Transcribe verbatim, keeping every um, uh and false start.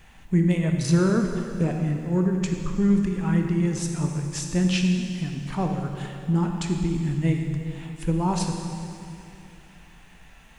We may observe that in order to prove the ideas of extension and color not to be innate, philosophy